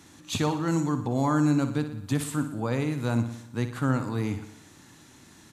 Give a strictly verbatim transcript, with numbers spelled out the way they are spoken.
children were born in a bit different way than they currently